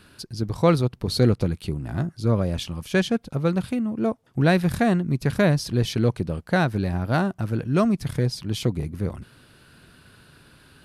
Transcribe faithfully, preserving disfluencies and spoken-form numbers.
זה בכל זאת פוסל אותה לכהונה, זו הראייה של רב ששת, אבל דחינו, לא. אולי וכן מתייחס לשלא כדרכה ולהערה, אבל לא מתייחס לשוגג ועון.